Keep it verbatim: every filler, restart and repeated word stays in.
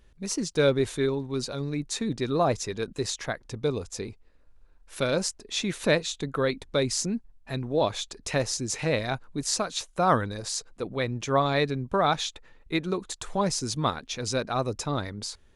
Missus Durbeyfield was only too delighted at this tractability. First, she fetched a great basin and washed Tess's hair with such thoroughness that when dried and brushed, it looked twice as much as at other times.